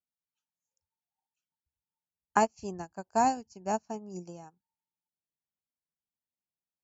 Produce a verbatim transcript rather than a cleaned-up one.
афина какая у тебя фамилия